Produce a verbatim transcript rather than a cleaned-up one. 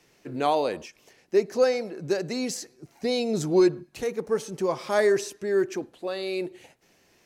knowledge. They claimed that these things would take a person to a higher spiritual plane.